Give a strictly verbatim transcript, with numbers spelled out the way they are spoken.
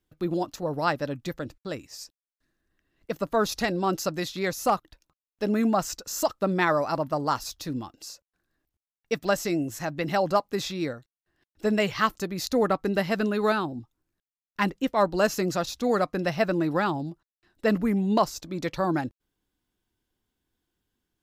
We want to arrive at a different place. If the first ten months of this year sucked, then we must suck the marrow out of the last two months. If blessings have been held up this year, then they have to be stored up in the heavenly realm. And if our blessings are stored up in the heavenly realm, then we must be determined